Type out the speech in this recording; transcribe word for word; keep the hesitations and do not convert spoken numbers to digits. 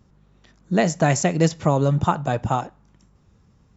Let's dissect this problem part by part.